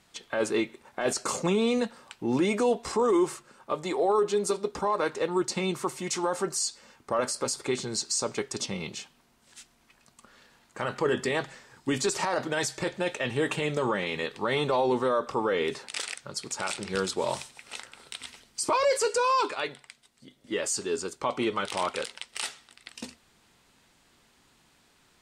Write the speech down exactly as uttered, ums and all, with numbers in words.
as a as clean legal proof of the origins of the product and retained for future reference. Product specifications subject to change. Kind of put a damp. We've just had a nice picnic, and here came the rain. It rained all over our parade. That's what's happened here as well. Spot, it's a dog! I, yes, it is. It's Puppy in my pocket.